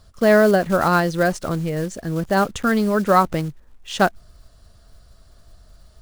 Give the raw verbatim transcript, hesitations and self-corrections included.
Clara let her eyes rest on his, and without turning or dropping, shut